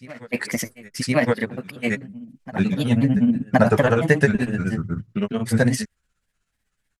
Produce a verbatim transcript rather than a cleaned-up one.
excesiva, yo creo que naturalmente están